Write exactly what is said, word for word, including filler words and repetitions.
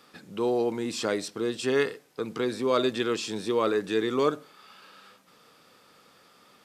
două mii șaisprezece, în preziua alegerilor și în ziua alegerilor,